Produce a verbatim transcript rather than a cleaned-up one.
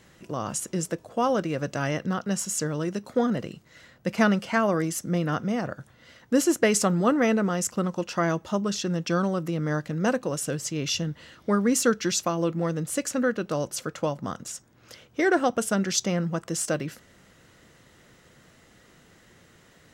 loss is the quality of a diet, not necessarily the quantity. The counting calories may not matter. This is based on one randomized clinical trial published in the Journal of the American Medical Association, where researchers followed more than six hundred adults for twelve months. Here to help us understand what this study